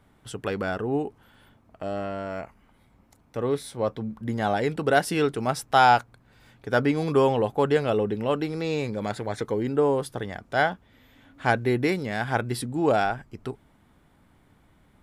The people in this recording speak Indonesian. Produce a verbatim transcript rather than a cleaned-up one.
supply baru. Uh, terus waktu dinyalain tuh berhasil, cuma stuck. Kita bingung dong, loh kok dia nggak loading-loading nih, nggak masuk-masuk ke Windows. Ternyata H D D-nya, hard disk gua itu